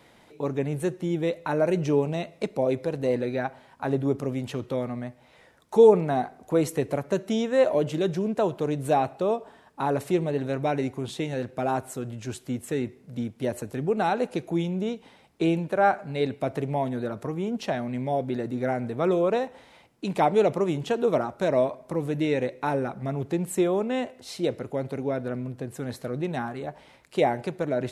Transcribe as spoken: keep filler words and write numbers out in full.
organizzative alla regione e poi per delega alle due province autonome. Con queste trattative oggi la Giunta ha autorizzato alla firma del verbale di consegna del Palazzo di Giustizia di, di Piazza Tribunale, che quindi entra nel patrimonio della provincia, è un immobile di grande valore. In cambio la provincia dovrà però provvedere alla manutenzione, sia per quanto riguarda la manutenzione straordinaria che anche per la